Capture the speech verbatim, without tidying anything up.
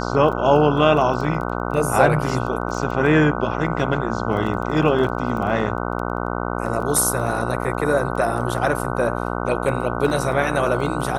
بالظبط اه والله العظيم. هزر عندي اكيد. سف... سفرية للبحرين كمان اسبوعين، ايه رأيك تيجي معايا؟ انا بص، انا انا كده كده انت مش عارف، انت لو كان ربنا سمعنا ولا مين مش